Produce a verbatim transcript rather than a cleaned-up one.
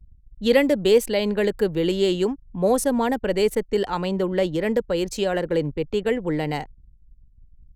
இரண்டு பேஸ்லைன்களுக்கு வெளியேயும் மோசமான பிரதேசத்தில் அமைந்துள்ள இரண்டு பயிற்சியாளர்களின் பெட்டிகள் உள்ளன.